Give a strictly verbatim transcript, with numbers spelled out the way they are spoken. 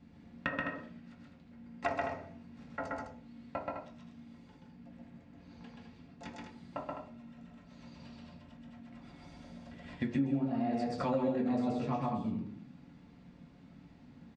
If you want to add color, then also chop some.